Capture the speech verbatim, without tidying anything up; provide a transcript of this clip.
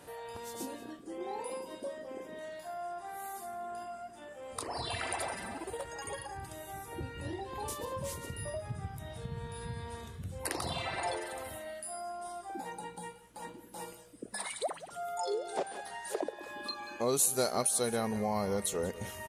Oh, this is that upside down Y, that's right.